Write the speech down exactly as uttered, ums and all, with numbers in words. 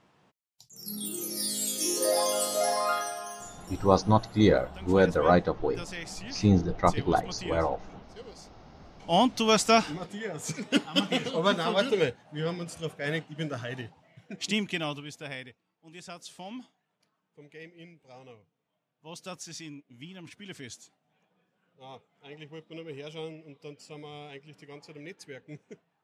It was not clear who had the right of way, since the traffic lights were off. Und du warst da? Matthias. Aber nein, warte mal, wir haben uns darauf geeinigt, ich bin der Heidi. Stimmt, genau, du bist der Heidi. Und ihr seid vom? Vom Game in Braunau. Was tat es in Wien am Spielefest? Ja, eigentlich wollten wir nur mal herschauen und dann sind wir eigentlich die ganze Zeit am Netzwerken.